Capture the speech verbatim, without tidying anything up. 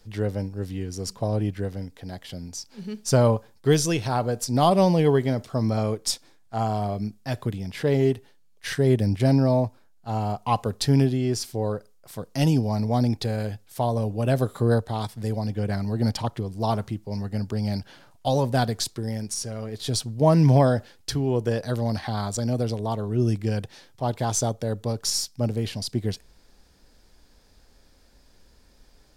driven reviews, those quality driven connections. Mm-hmm. So Grizzly Habits, not only are we going to promote um, equity in trade, trade in general, uh, opportunities for for anyone wanting to follow whatever career path they want to go down. We're going to talk to a lot of people and we're going to bring in all of that experience. So it's just one more tool that everyone has. I know there's a lot of really good podcasts out there, books, motivational speakers.